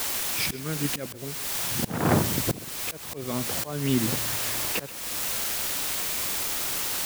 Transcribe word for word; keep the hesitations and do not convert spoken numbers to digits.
Chemin du Cabron, quatre-vingt-trois mille quatre